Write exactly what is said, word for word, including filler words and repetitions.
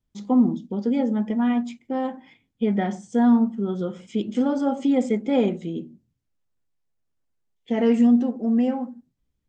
comuns, português, matemática, redação, filosofia. Filosofia você teve? Que era junto o meu.